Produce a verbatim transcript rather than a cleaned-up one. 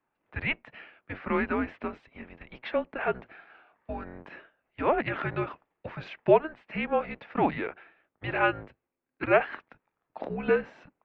dritt. Wir freuen uns, dass ihr wieder eingeschaltet habt. Und ja, ihr könnt euch auf ein spannendes Thema heute freuen. Wir haben recht cooles